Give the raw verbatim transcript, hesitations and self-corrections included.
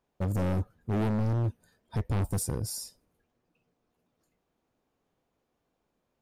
of the Riemann hypothesis.